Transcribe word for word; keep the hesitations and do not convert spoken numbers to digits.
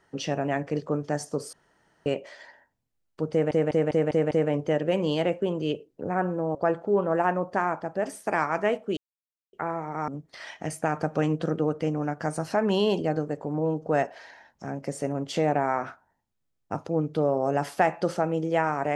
c'era neanche il contesto che poteva, poteva, poteva, poteva intervenire, quindi l'hanno, qualcuno l'ha notata per strada e qui ha, è stata poi introdotta in una casa famiglia dove comunque, anche se non c'era appunto l'affetto familiare,